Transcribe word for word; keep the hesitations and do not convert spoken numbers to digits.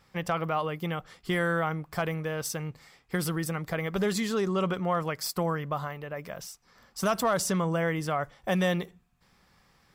And I talk about like, you know, here I'm cutting this and here's the reason I'm cutting it. But there's usually a little bit more of like story behind it, I guess. So that's where our similarities are. And then